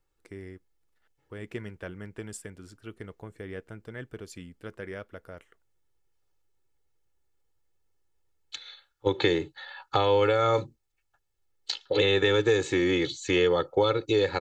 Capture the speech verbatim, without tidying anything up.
que puede que mentalmente no esté, entonces creo que no confiaría tanto en él, pero sí trataría de aplacarlo. Ok, ahora eh, debes de decidir si evacuar y dejar